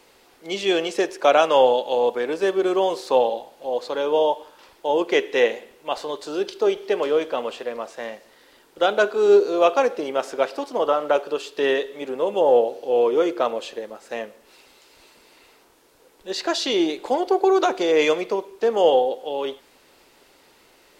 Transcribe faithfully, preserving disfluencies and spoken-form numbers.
にじゅうに節からのベルゼブル論争、それを受けて、まあ、その続きと言っても良いかもしれません。段落分かれていますが、一つの段落として見るのも良いかもしれません。しかしこのところだけ読み取っても、